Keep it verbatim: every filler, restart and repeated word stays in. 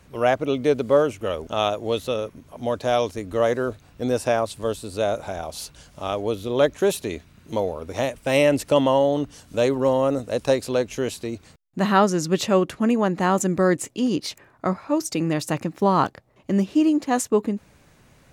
rapidly did the birds grow? Uh, was the mortality greater in this house versus that house? Uh, was the electricity more? The ha- fans come on, they run, that takes electricity. The houses, which hold twenty-one thousand birds each, are hosting their second flock, and the heating test will continue.